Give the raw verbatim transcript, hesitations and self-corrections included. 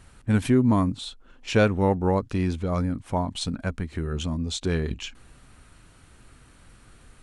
In a few months, Shadwell brought these valiant fops and epicures on the stage.